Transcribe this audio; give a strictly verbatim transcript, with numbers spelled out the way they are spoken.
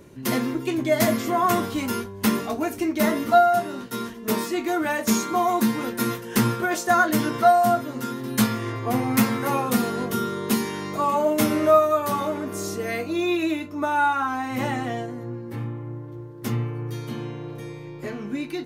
And we can get drunk and our words can get muddled. No cigarette smoke will burst our little bubble. Oh no, oh no, take my hand and we could